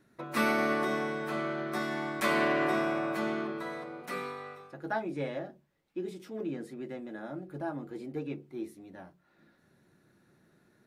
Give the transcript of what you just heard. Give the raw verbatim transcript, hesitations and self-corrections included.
자, 그 다음 이제 이것이 충분히 연습이 되면은 그 다음은 거진되게 되어 있습니다.